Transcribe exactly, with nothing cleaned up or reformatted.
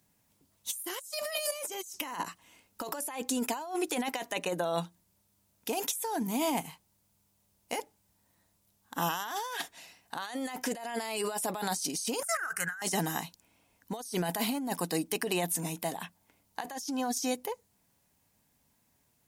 久しぶりね、ジェシカ。ここ最近顔を見てなかったけど、元気そうね。え？ああ、あんなくだらない噂話信じるわけないじゃない。もしまた変なこと言ってくるやつがいたら、私に教えて。